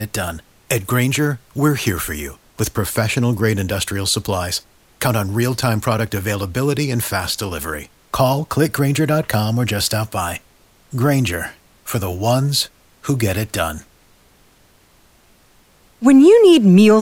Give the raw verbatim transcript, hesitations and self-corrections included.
it done. At Grainger, we're here for you with professional-grade industrial supplies. Count on real-time product availability and fast delivery. Call, click Grainger dot com, or just stop by. Grainger, for the ones who get it done. When you need meal